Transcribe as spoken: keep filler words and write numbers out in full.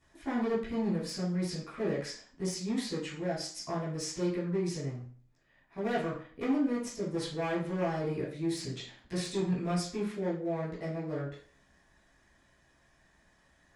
From the opinion of some recent critics, this usage rests on a mistaken reasoning. However, in the midst of this wide variety of usage, the student must be forewarned and alert.